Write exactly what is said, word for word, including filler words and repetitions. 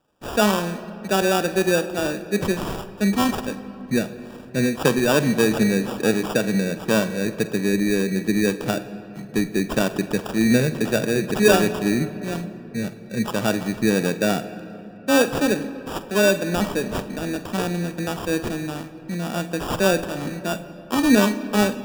song got a lot of video, uh, which is fantastic. Yeah. And so the album version is over seven minutes long, right? But the radio and the video cut, they, they chopped it to three minutes, is that right? Before yeah. the yeah. Yeah. And so how did you feel about that? Well, it sort of blurred the message, and the timing of the message, and, uh, you know, as the third time, but I don't know, uh,